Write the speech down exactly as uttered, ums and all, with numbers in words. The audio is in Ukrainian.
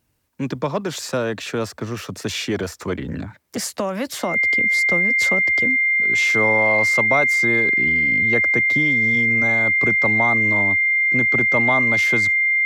Ну, ти погодишся, якщо я скажу, що це щире створіння? Сто відсотків, сто відсотків. Що собаці, як такій, їй не притаманно, не притаманно щось